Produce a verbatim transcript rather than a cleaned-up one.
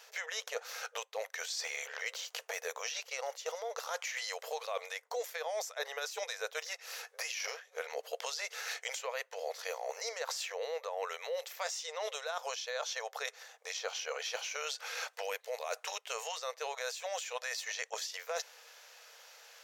public, d'autant que c'est ludique, pédagogique et entièrement gratuit. Au programme des conférences, animations, des ateliers, des jeux également proposés, une soirée pour entrer en immersion dans le monde fascinant de la recherche et auprès des chercheurs et chercheuses pour répondre à toutes vos interrogations sur des sujets aussi vastes